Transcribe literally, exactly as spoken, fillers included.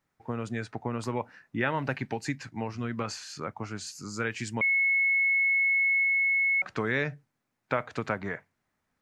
spokojnosť, nespokojnosť, lebo ja mám taký pocit, možno iba z, akože z reči z mojej... Tak to je, tak to tak je.